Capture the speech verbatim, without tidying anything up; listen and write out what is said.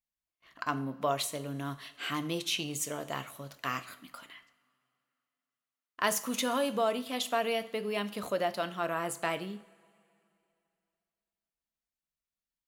اما بارسلونا همه چیز را در خود غرق می کند. از کوچه های باریکش برایت بگویم که خودت آنها را از بری؟